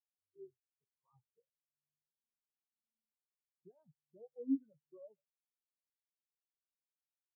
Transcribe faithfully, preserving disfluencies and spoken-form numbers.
is the process. Yeah, or even a prayer.